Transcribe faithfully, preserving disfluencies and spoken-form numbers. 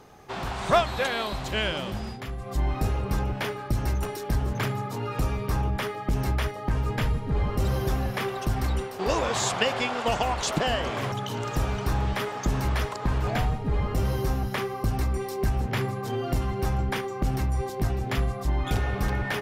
From downtown, Lewis making the Hawks pay.